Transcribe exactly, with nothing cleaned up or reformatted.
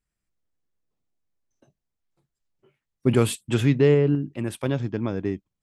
Pues yo, yo soy del, en España soy del Madrid.